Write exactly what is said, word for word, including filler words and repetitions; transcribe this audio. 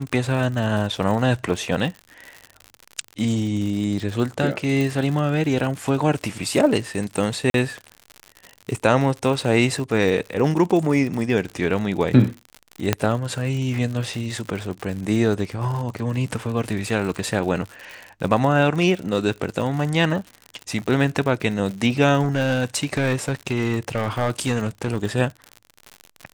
empiezan a sonar unas explosiones y resulta Ya. que salimos a ver y eran fuegos artificiales. Entonces estábamos todos ahí súper... Era un grupo muy, muy divertido, era muy guay. Mm. Y estábamos ahí viendo así súper sorprendidos de que, oh, qué bonito fuego artificial, lo que sea. Bueno, nos vamos a dormir, nos despertamos mañana, simplemente para que nos diga una chica de esas que trabajaba aquí en el hotel, lo que sea,